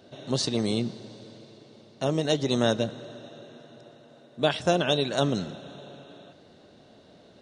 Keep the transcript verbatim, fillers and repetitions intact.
مسلمين أم من أجل ماذا؟ بحثا عن الأمن.